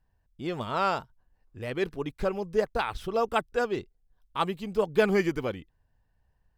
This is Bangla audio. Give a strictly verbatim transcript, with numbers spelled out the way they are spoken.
এ মা! ল্যাবের পরীক্ষার মধ্যে একটা আরশোলাও কাটতে হবে। আমি কিন্তু অজ্ঞান হয়ে যেতে পারি।